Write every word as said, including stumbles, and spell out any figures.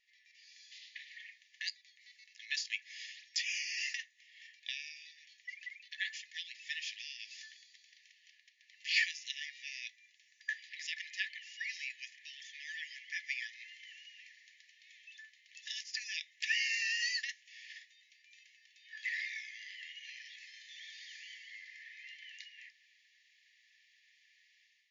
You missed me. uh, I should probably finish it off. Because I've, uh, because I've been attacking freely with both Mario and Vivian. So let's do that.